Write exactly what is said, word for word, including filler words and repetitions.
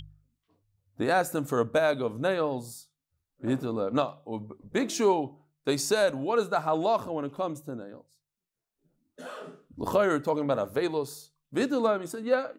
They asked him for a bag of nails. No, Bikshu, they said, what is the halacha when it comes to nails? L'chayr, talking about Avelos. He said, yeah,